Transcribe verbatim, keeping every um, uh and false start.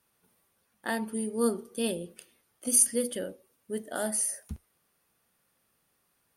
And we will take this letter with us.